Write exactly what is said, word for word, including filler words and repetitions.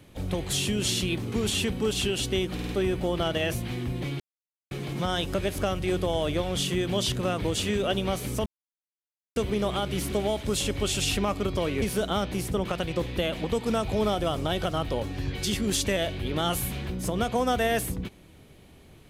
特集誌プッシュプッシュしていくというコーナーです。まあいっかげつかんというとよん週もしくはご週あります。その一組のアーティストをプッシュプッシュしまくるという、アーティストの方にとってお得なコーナーではないかなと自負しています。そんなコーナーです。